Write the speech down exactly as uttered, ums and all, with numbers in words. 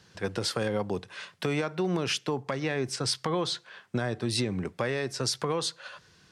до своей работы, то я думаю, что появится спрос на эту землю, появится спрос